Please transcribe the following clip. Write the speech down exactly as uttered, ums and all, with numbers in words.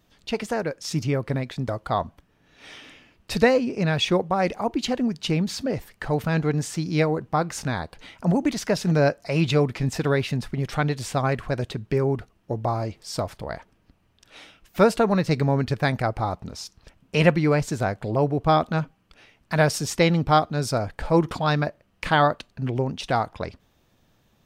Check us out at c t o connection dot com. Today, in our short bite, I'll be chatting with James Smith, co-founder and C E O at Bugsnag, and we'll be discussing the age-old considerations when you're trying to decide whether to build or buy software. First, I want to take a moment to thank our partners. A W S is our global partner, and our sustaining partners are CodeClimate, Carrot, and LaunchDarkly.